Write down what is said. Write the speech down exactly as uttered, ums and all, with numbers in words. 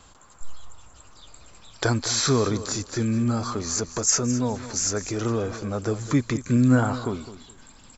Танцор, иди ты нахуй, за пацанов, за героев надо выпить нахуй.